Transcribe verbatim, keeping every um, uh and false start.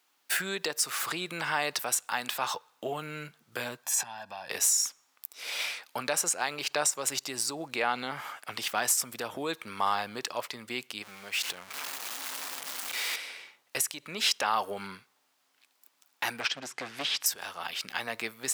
Gefühl der Zufriedenheit, was einfach unbezahlbar ist. Und das ist eigentlich das, was ich dir so gerne, und ich weiß zum wiederholten Mal, mit auf den Weg geben möchte. Es geht nicht darum, ein bestimmtes Gewicht zu erreichen, einer gewissen